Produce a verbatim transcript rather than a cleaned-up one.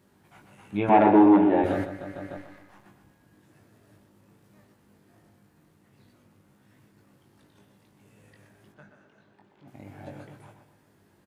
ये हमारा गोल बन जाएगा।